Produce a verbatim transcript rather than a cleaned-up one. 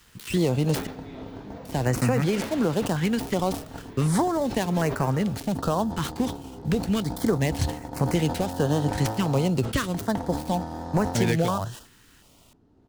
Puis euh, rhinocéros. Mm-hmm. Eh bien, il semblerait qu'un rhinocéros volontairement écorné, donc sans corne, parcourt beaucoup moins de kilomètres. Son territoire serait rétréci en moyenne de quarante-cinq pour cent, moitié moins